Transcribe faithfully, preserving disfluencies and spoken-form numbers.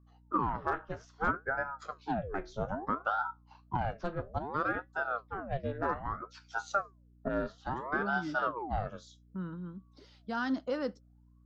Herkes her çok iyi bilmek zorunda da. E, tabii bunları veliler açıkçası e, sorunları aşabiliyoruz. Hı hı. Yani evet,